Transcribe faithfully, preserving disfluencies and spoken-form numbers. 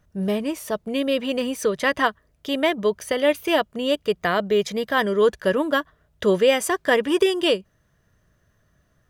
मैंने सपने में भी नहीं सोचा था कि मैं बुकसेलर से अपनी एक किताब बेचने का अनुरोध करूंगा तो वे ऐसा कर भी देंगे।